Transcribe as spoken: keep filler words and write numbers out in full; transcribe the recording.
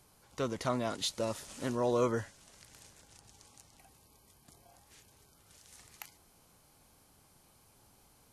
throw their tongue out and stuff and roll over.